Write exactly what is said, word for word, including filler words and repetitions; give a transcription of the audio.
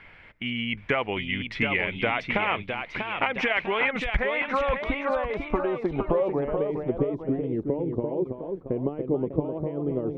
E W T N dot com. I'm Jack Williams. Pedro Quiles producing the program. Mason DePace screening your phone calls. And Michael McCall handling our